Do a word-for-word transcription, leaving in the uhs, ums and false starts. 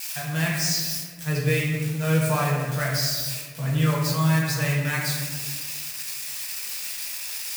And Max has been notified in the press by New York Times, named Max